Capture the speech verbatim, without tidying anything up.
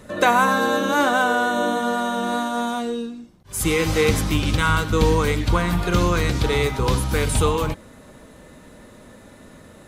tal. Si el destinado encuentro entre dos personas